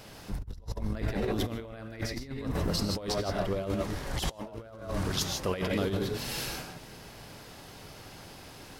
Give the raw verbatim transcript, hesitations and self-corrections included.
Like, it was going to be one of them nights again, but listen, the boys adapted well and responded well, and we're just delighted now that